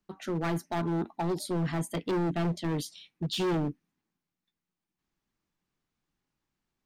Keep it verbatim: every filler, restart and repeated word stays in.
Doctor Wisebottom also has the inventor's gene.